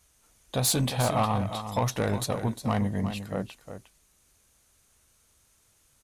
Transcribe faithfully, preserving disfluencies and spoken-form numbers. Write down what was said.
Das sind Herr Arndt, Frau Stelzer und meine Wenigkeit.